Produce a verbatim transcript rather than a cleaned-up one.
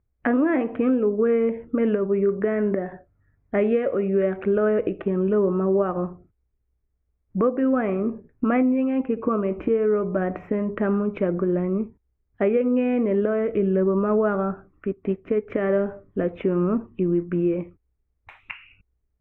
Angec i kin luwer me lobo Uganda aye oywek loyo i kin lobo ma woko Bobi Wine ma nyinge ki kome tye Robert Sentamu Kyagulanyi aye ngene ni loyo i lobo ma woko pi ticce calo lacungo i wi biye.